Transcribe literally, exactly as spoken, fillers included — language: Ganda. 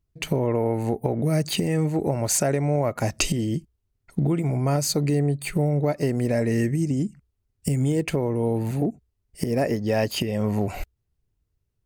Omwetooloovu ogwa kyenvu omusalemu wakati guli mu maaso g'emicungwa emirala ebiri emyetooloovu era egya kyenvu.